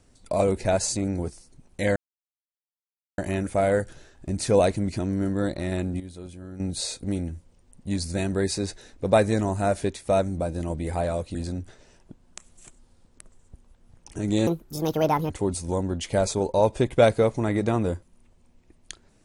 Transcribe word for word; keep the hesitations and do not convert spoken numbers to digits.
auto casting with air and fire until I can become a member and use those runes, I mean, use the Vambraces. But by then I'll have fifty-five, and by then I'll be high alch using. Again, just make your way down here towards the Lumbridge Castle. I'll pick back up when I get down there.